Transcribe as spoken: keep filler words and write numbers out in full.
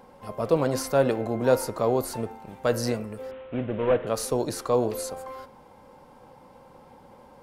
А потом они стали углубляться колодцами под землю и добывать рассол из колодцев.